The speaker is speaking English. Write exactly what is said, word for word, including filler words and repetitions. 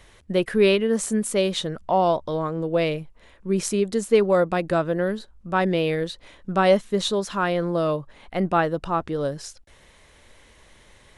They created a sensation all along the way, received as they were by governors, by mayors, by officials high and low, and by the populace.